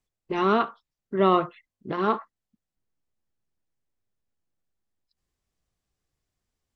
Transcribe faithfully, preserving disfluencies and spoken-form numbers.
Đó, rồi, đó.